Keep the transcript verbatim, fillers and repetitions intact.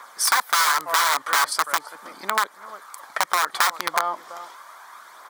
So far, I'm very impressed. I think, you know what people aren't talking about?